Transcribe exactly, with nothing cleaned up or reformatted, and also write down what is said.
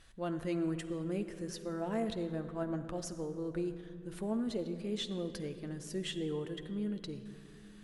One thing which will make this variety of employment possible will be the form that education will take in a socially ordered community.